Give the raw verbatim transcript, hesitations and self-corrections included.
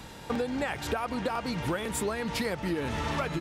The next Abu Dhabi Grand Slam champion.